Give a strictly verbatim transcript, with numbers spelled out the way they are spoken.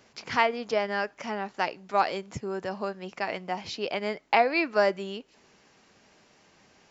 Kylie Jenner kind of like brought into the whole makeup industry and then everybody